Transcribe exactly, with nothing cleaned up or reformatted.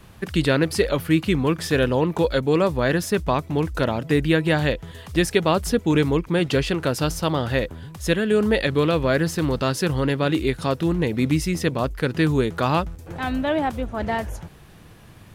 की जानिब से अफ्रीकी मुल्क सिरालोन को एबोला वायरस से पाक मुल्क करार दे दिया गया है, जिसके बाद से पूरे मुल्क में जश्न का सा समा है। सिरालियोन में एबोला वायरस से मुतासिर होने वाली एक खातून ने बीबीसी से बात करते हुए कहा,